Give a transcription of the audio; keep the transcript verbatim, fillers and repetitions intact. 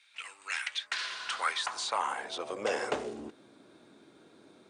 A rat, twice the size of a man.